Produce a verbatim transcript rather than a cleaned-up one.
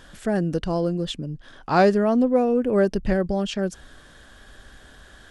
Friend, the tall Englishman, either on the road or at the Père Blanchard's.